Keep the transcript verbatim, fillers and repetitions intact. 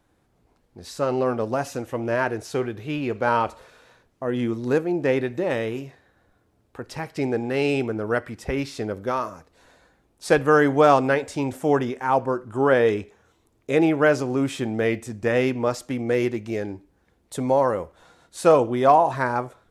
His son learned a lesson from that, and so did he, about, are you living day to day protecting the name and the reputation of God? Said very well, nineteen forty, Albert Gray, any resolution made today must be made again tomorrow. So we all have